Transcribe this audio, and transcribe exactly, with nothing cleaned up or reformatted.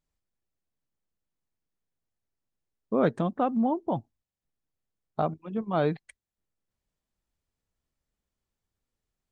Pô, então tá bom, pô. Tá bom demais.